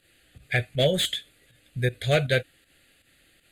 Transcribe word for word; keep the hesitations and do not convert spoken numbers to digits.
At most, they thought that